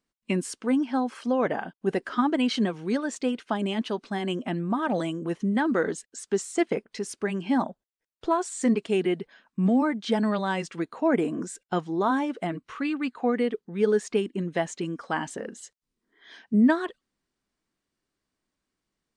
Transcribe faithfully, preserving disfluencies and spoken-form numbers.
in Spring Hill, Florida, with a combination of real estate financial planning and modeling with numbers specific to Spring Hill, plus syndicated more generalized recordings of live and pre-recorded real estate investing classes. Not